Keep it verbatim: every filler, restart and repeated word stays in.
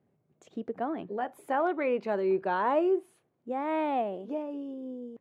to keep it going. Let's celebrate each other, you guys. Yay. Yay.